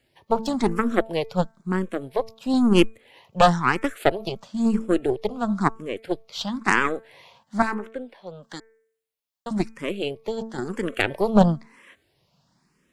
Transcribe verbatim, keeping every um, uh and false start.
Một chương trình văn học nghệ thuật mang tầm vóc chuyên nghiệp, đòi hỏi tác phẩm dự thi hội đủ tính văn học nghệ thuật sáng tạo và một tinh thần tự trong việc thể hiện tư tưởng tình cảm của mình.